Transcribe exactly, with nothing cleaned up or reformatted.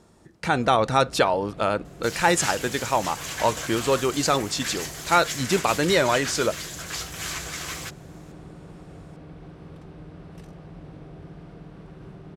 看到他缴呃呃开采的这个号码哦，比如说就一三五七九，他已经把它念完一次了。